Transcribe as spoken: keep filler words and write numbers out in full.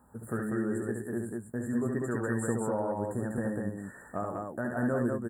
for you is, is, is, as you look at your race overall, the campaign, uh, I, I know that